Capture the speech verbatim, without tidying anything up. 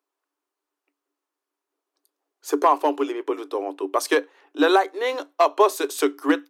C'est pas en forme pour les Maple Leafs de Toronto. Parce que le Lightning n'a pas ce, ce grit